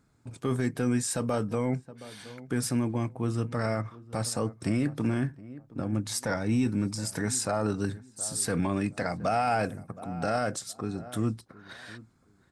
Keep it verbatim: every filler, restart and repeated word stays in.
Aproveitando esse sabadão, pensando em alguma coisa para passar o tempo, né? Dar uma distraída, uma desestressada dessa semana aí, trabalho, faculdade, essas coisas tudo.